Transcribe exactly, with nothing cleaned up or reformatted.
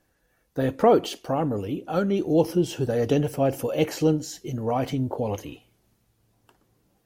They approached, primarily, only authors who they identified for excellence in writing quality.